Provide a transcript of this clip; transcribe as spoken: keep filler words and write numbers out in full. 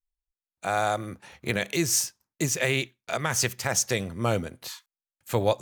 um, you know, is is a, a massive testing moment for what